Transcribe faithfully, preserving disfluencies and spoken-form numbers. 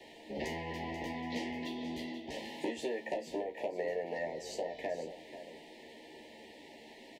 Usually a customer will come in and they have some kind of